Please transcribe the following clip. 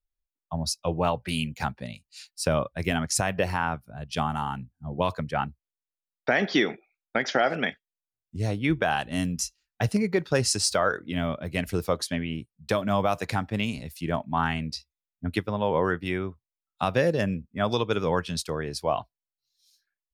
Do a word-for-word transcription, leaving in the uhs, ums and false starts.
almost a well-being company. So again, I'm excited to have uh, John on. Uh, welcome, John. Thank you. Thanks for having me. Yeah, you bet. And I think a good place to start, you know, again, for the folks maybe don't know about the company, if you don't mind, you know, give a little overview of it and, you know, a little bit of the origin story as well.